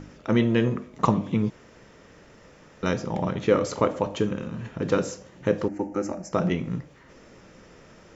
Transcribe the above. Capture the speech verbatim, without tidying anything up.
I mean then com~ in like oh actually I was quite fortunate I just had to focus on studying